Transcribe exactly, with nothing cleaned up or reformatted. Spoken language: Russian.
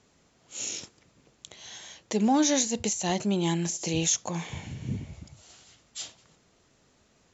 ты можешь записать меня на стрижку